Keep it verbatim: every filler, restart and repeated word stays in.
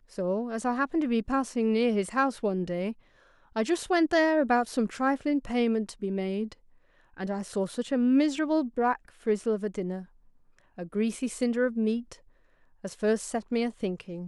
So, as I happened to be passing near his house one day, I just went there about some trifling payment to be made, and I saw such a miserable black frizzle of a dinner, a greasy cinder of meat, as first set me a-thinking.